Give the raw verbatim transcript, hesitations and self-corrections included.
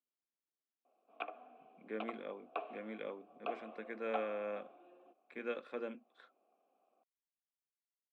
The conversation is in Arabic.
جميل أوي، جميل أوي. يا باشا أنت كده كده خدم